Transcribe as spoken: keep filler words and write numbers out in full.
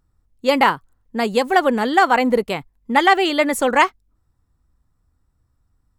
ஏண்டா, நான் எவ்வளவு நல்லா வரைந்துருக்கேன், நல்லாவே இல்லன்னு சொல்ற?